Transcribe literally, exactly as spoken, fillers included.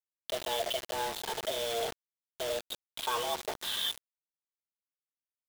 que estás, que estás eh, eh, famosa.